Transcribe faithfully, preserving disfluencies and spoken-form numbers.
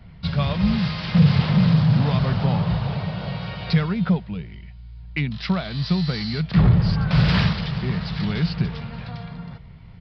Come, Robert Vaughn, Terry Copley, in Transylvania Twist. It's twisted.